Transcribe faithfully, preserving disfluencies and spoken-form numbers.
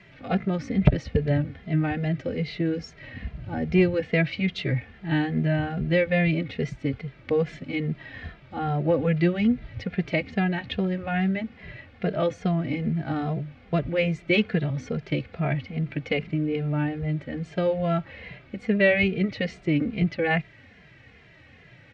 utmost interest for them, environmental issues, uh, deal with their future. And uh, they're very interested both in uh, what we're doing to protect our natural environment, but also in uh, what ways they could also take part in protecting the environment. And so uh, it's a very interesting interaction.